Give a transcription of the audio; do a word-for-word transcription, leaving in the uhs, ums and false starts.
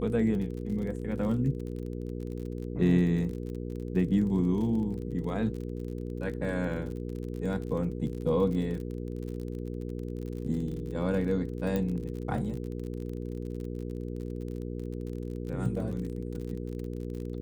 Puta que el mismo que hace Cata Only. Eh, de Kid Voodoo, igual. Saca temas con TikToker. Y ahora creo que está en España. Grabando con distintos artistas.